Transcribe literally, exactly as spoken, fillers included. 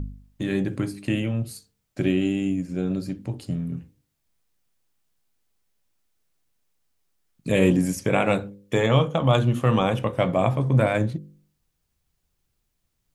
E aí depois fiquei uns três anos e pouquinho. É, eles esperaram até eu acabar de me formar, tipo, acabar a faculdade.